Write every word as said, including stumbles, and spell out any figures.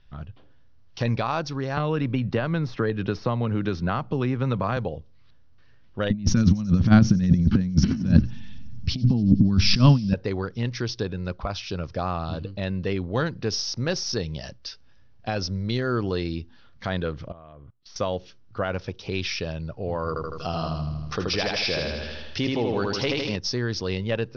God. Can God's reality be demonstrated to someone who does not believe in the Bible? Right? He says one of the fascinating things is that people were showing that they were interested in the question of God, mm-hmm. and they weren't dismissing it as merely kind of uh, self-gratification or um, projection. People were taking it seriously, and yet at